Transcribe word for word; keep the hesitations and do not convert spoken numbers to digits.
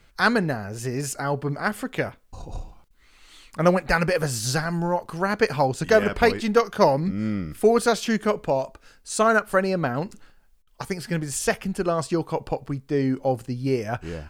Amanaz's album Africa. Oh. And I went down a bit of a Zamrock rabbit hole. So go yeah, to patreon.com mm. forward slash True Cop Pop. Sign up for any amount. I think it's going to be the second to last Your Cop Pop we do of the year. Yeah.